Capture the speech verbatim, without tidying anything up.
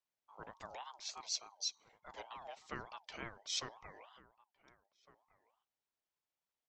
with the wrong citizens of the newly founded town submarine.